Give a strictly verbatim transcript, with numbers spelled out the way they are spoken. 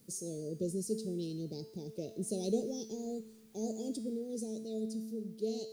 or business attorney in your back pocket. And so I don't want our, our entrepreneurs out there to forget